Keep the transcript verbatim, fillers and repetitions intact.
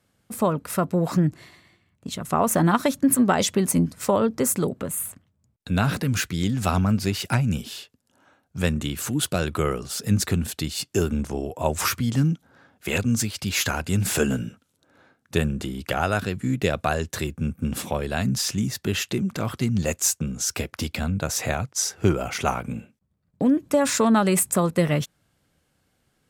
Erfolg verbuchen. Die Schaffhauser Nachrichten zum Beispiel sind voll des Lobes. Nach dem Spiel war man sich einig. Wenn die Fußballgirls inskünftig irgendwo aufspielen, werden sich die Stadien füllen. Denn die Gala-Revue der bald tretenden Fräuleins ließ bestimmt auch den letzten Skeptikern das Herz höher schlagen. Und der Journalist sollte recht